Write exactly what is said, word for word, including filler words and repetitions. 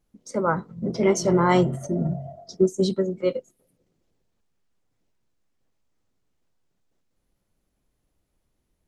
sei lá, internacionais, assim, que não sejam brasileiras.